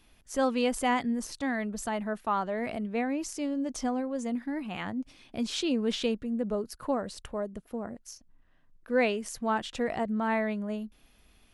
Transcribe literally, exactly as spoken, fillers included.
Sylvia sat in the stern beside her father, and very soon the tiller was in her hand, and she was shaping the boat's course toward the forts. Grace watched her admiringly.